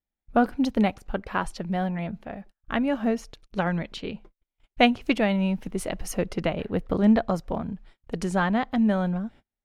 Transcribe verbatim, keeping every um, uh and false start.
Welcome to the next podcast of Millinery Info. I'm your host, Lauren Ritchie. Thank you for joining me for this episode today with Belinda Osborne, the designer and milliner